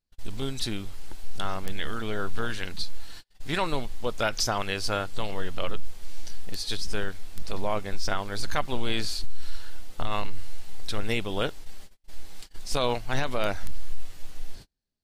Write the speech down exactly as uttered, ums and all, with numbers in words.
Ubuntu um, in the earlier versions. If you don't know what that sound is, uh, don't worry about it. It's just their the login sound. There's a couple of ways um, to enable it. So I have a